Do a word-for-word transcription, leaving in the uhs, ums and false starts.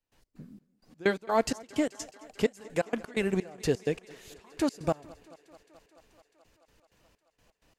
They're, they're autistic kids. Kids that God created to be autistic. Talk to us about